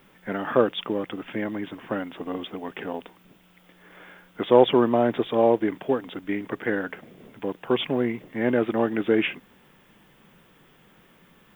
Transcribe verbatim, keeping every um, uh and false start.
and our hearts go out to the families and friends of those that were killed. This also reminds us all of the importance of being prepared, both personally and as an organization.